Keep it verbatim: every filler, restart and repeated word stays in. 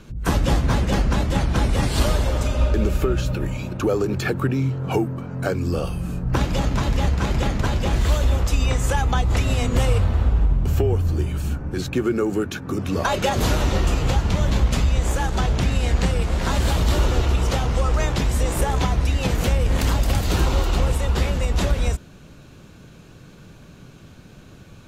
In the first three dwell integrity, hope, and love. The fourth leaf is given over to good luck. I got loyalty, got loyalty inside my D N A. I got loyalty, got war and peace inside my D N A. I got power, poison, pain, and joy.